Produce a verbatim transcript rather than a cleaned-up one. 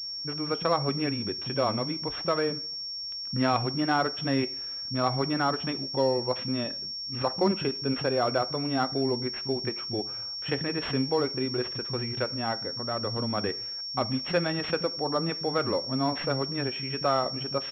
mi to začala hodně líbit. Přidala nové postavy, měla hodně náročný, měla hodně náročný úkol vlastně zakončit ten seriál, dát tomu nějakou logickou tečku. Všechny ty symboly, které byly z předchozích řad, nějak jako dát dohromady. A víceméně se to podle mě povedlo. Ono se hodně řeší, že ta, že ta